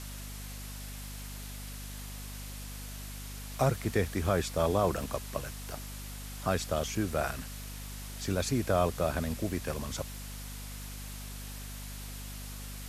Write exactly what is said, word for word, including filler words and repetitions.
Arkkitehti haistaa laudankappaletta. Haistaa syvään, sillä siitä alkaa hänen kuvitelmansa